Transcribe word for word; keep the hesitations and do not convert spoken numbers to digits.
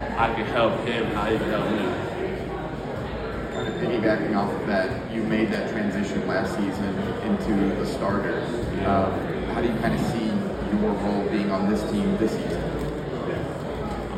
I can help him, how he can help me. Kind of piggybacking off of that, you made that transition last season into the starter. Yeah. Um, how do you kind of see your role being on this team this season?